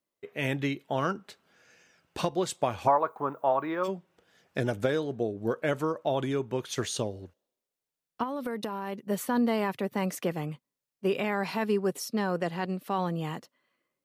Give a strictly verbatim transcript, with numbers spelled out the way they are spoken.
Andy Arndt, published by Harlequin Audio and available wherever audiobooks are sold. Oliver died the Sunday after Thanksgiving, the air heavy with snow that hadn't fallen yet.